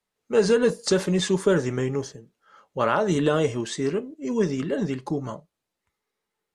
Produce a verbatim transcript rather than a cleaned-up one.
Mazal ad ttafen isufar d imaynuten, werɛad yella ihiwsiren i wid yellan di lkuma.